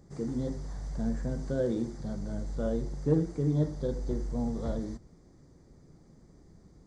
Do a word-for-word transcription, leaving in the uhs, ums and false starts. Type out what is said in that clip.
Cabinet Tashatai Tanasai, quel cabinet t'effondrai.